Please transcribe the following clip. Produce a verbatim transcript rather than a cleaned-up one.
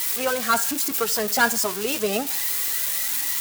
he only has fifty percent chances of living,